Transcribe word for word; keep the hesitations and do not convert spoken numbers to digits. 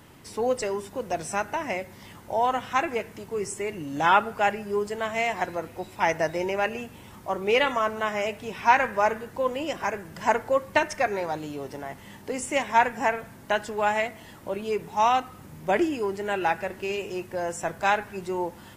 सोच है उसको दर्शाता है और हर व्यक्ति को इससे लाभकारी योजना है, हर वर्ग को फायदा देने वाली। और मेरा मानना है कि हर वर्ग को नहीं, हर घर को टच करने वाली योजना है। तो इससे हर घर टच हुआ है और ये बहुत बड़ी योजना ला करके एक सरकार की जो